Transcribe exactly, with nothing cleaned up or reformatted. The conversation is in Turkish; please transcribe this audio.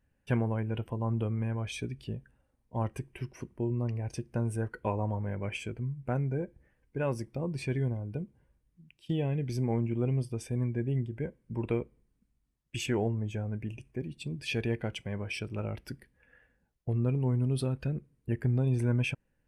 Hakem olayları falan dönmeye başladı ki artık Türk futbolundan gerçekten zevk alamamaya başladım. Ben de birazcık daha dışarı yöneldim. Ki yani bizim oyuncularımız da senin dediğin gibi burada bir şey olmayacağını bildikleri için dışarıya kaçmaya başladılar artık. Onların oyununu zaten yakından izleme şansı